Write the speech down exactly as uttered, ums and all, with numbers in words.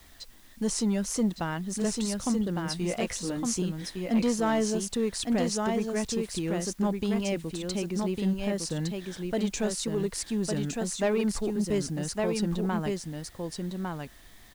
The Signor Sindbad has left his compliments for your Excellency and desires us to express the regret he feels at not being able to take his leave in person, but he trusts you will excuse him, as very important business calls him to Malak.